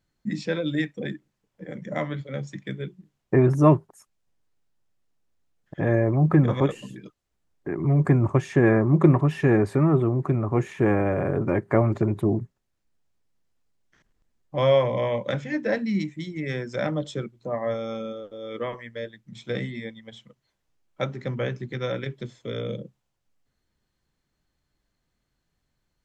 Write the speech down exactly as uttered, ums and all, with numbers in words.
في شلل ليه طيب؟ يعني اعمل في نفسي كده ليه؟ بالظبط. آه، ممكن يا نهار نخش ابيض. ممكن نخش ممكن نخش سينرز، وممكن نخش ذا اكاونتنت. اه اه، انا في حد قال لي في ذا اماتشر بتاع آه، رامي مالك، مش لاقي يعني، مش حد كان باعت لي كده، قلبت في